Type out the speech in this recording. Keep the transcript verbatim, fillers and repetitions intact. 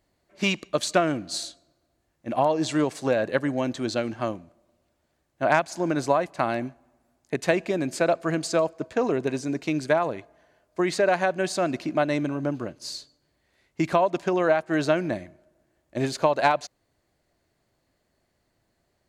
heap of stones. And all Israel fled, everyone to his own home. Now Absalom in his lifetime had taken and set up for himself the pillar that is in the king's valley. For he said, I have no son to keep my name in remembrance. He called the pillar after his own name, and it is called Absalom.